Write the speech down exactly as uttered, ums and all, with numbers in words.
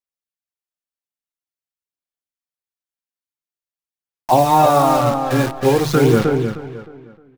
Aa, evet doğru söylüyor.